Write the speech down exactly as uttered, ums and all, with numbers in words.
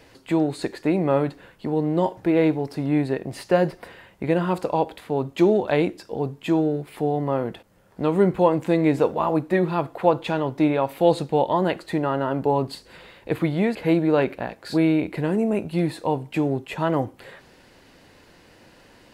dual sixteen mode, you will not be able to use it. Instead, you're going to have to opt for dual eight or dual four mode. Another important thing is that while we do have quad channel D D R four support on X two ninety-nine boards, if we use Kaby Lake X, we can only make use of dual channel.